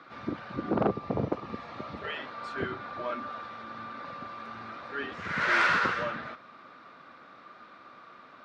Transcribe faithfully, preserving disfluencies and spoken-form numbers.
Three, two, one. Three, two, one.